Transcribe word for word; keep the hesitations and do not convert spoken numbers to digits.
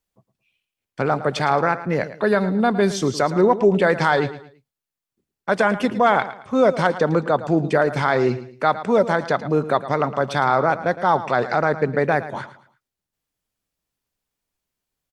พลังประชารัฐเนี่ยก็ยังนั่นเป็นสูตรสำหรือว่าภูมิใจไทยอาจารย์คิดว่าเพื่อไทยจับมือกับภูมิใจไทยกับเพื่อไทยจับมือกับพลังประชารัฐและก้าวไกลอะไรเป็นไปได้กว่า